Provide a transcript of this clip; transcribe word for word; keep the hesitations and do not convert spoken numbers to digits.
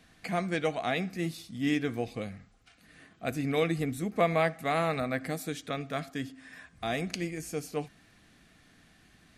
kamen wir doch eigentlich jede Woche. Als ich neulich im Supermarkt war und an der Kasse stand, dachte ich, eigentlich ist das doch